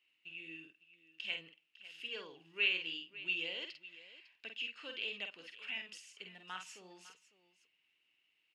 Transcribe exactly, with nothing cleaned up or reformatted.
you can feel really weird, but you could end up with cramps in the muscles